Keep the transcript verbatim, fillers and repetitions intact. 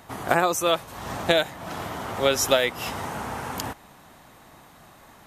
And also uh, was like